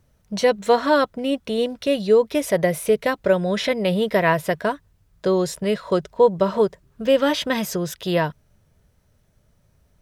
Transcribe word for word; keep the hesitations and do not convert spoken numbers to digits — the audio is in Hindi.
जब वह अपनी टीम के योग्य सदस्य का प्रमोशन नहीं करा सका तो उसने खुद को बहुत विवश महसूस किया।